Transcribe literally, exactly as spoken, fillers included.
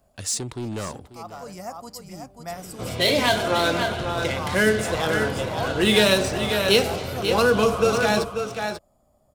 I simply know. They had run, Kurtz, they had run. For you guys, for you guys, if one or both of those guys, those guys.